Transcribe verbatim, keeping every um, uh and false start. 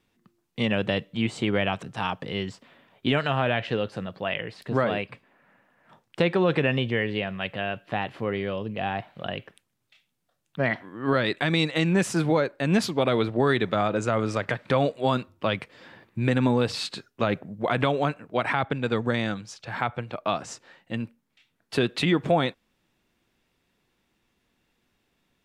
you know, that you see right off the top is you don't know how it actually looks on the players. Because, right. like, take a look at any jersey on, like, a fat forty-year-old guy. Like, there. Right. I mean, and this is what, and this is what I was worried about, is I was like, I don't want, like, minimalist, like, I don't want what happened to the Rams to happen to us. And to to your point,